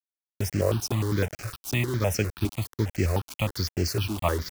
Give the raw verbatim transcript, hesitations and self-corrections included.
Bis neunzehnhundertachtzehn war Sankt Petersburg die Hauptstadt des Russischen Reichs.